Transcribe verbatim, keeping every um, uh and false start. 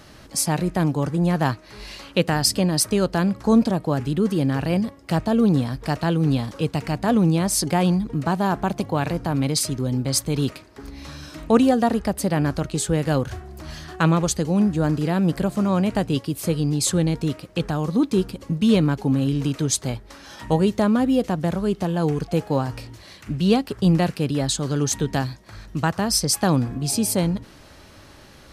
Sarritan gordina da. Eta azken asteotan kontrakoa dirudien arren, Katalunia, Katalunia eta Kataluniaz gain bada aparteko arreta merezi duen besterik. Hori aldarrikatzera natorkizue gaur. Hamabost egun joan dira mikrofono honetatik hitz egin nizuenetik eta ordutik bi emakume hil dituzte. Hogeita hamabi eta berrogeita lau urtekoak. Biak indarkeria odolustuta. Bata Sestaon bizi zen